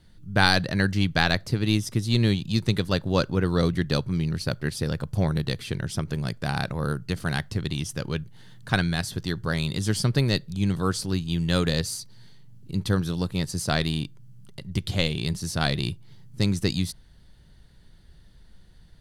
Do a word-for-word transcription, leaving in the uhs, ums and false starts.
bad energy, bad activities? Because you know, you think of like what would erode your dopamine receptors, say like a porn addiction or something like that, or different activities that would kind of mess with your brain. Is there something that universally you notice in terms of looking at society, decay in society, things that you